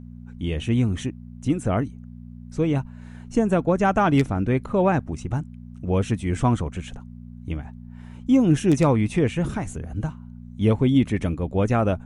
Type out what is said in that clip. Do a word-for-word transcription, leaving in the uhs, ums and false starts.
也是应试，仅此而已。所以啊，现在国家大力反对课外补习班，我是举双手支持的。因为应试教育确实害死人的，也会抑制整个国家的